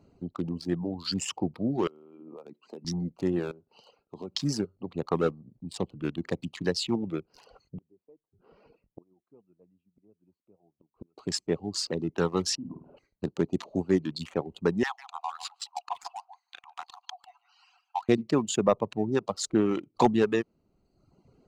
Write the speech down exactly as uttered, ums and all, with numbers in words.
que nous aimons jusqu'au bout, heu, avec toute la dignité, heu, requise. Donc il y a quand même une sorte de de capitulation, de de défaite. On est au cœur de l'année jubilaire de l'espérance, donc notre espérance, elle est invincible. Elle peut être éprouvée de différentes manières. On peut avoir le sentiment parfois de nous battre pour rien. En réalité, on ne se bat pas pour rien parce que quand bien même